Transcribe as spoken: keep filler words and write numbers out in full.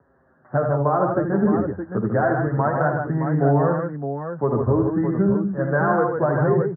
has a lot of significance for the guys we might not see anymore for the postseason, and now it's like, hey,